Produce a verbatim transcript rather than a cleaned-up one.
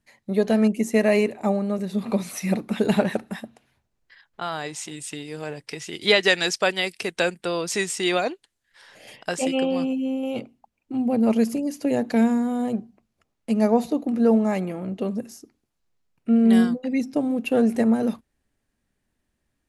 Yo también quisiera ir a uno de sus conciertos, la verdad. Ay, sí, sí, ojalá que sí. ¿Y allá en España qué tanto? Sí, sí van, así como. Eh, bueno, recién estoy acá. En agosto cumplo un año, entonces mm, No, no he visto mucho el tema de los